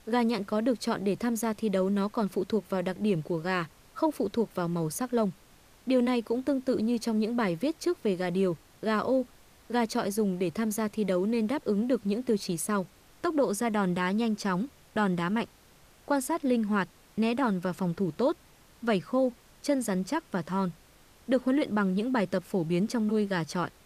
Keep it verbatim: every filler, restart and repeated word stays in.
Gà nhạn có được chọn để tham gia thi đấu nó còn phụ thuộc vào đặc điểm của gà, không phụ thuộc vào màu sắc lông. Điều này cũng tương tự như trong những bài viết trước về gà điều, gà ô. Gà chọi dùng để tham gia thi đấu nên đáp ứng được những tiêu chí sau: tốc độ ra đòn đá nhanh chóng, đòn đá mạnh, quan sát linh hoạt, né đòn và phòng thủ tốt, vảy khô, chân rắn chắc và thon. Được huấn luyện bằng những bài tập phổ biến trong nuôi gà chọi.